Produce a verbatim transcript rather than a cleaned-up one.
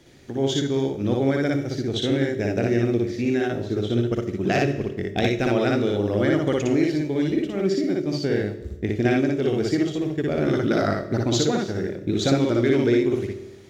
A propósito, no cometan estas situaciones de andar llenando piscinas o situaciones particulares, porque ahí estamos hablando de por lo menos cuatro mil, cinco mil litros en la piscina, entonces eh, finalmente los vecinos son los que pagan las la, la consecuencias, digamos, y usando también un vehículo